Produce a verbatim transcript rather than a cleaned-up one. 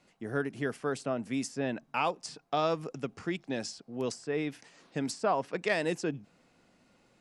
You heard it here first on V S I N. Out of the Preakness will save himself. Again, it's a